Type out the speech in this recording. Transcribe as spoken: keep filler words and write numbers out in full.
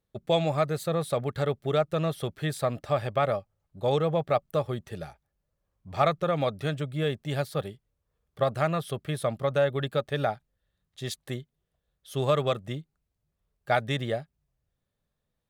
ଉପମହାଦେଶର ସବୁଠାରୁ ପୁରାତନ ସୁଫୀ ସନ୍ଥ ହେବାର ଗୌରବ ପ୍ରାପ୍ତ ହୋଇଥିଲା । ଭାରତର ମଧ୍ୟଯୁଗୀୟ ଇତିହାସରେ ପ୍ରଧାନ ସୁଫୀ ସମ୍ପ୍ରଦାୟଗୁଡ଼ିକ ଥିଲା ଚିଶ୍ତି, ସୁହର୍‌ୱର୍ଦୀ, କାଦିରିଆ ।